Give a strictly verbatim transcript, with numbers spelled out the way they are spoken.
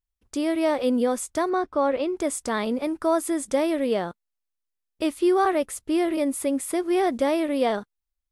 bacteria in your stomach or intestine and causes diarrhea. If you are experiencing severe diarrhea,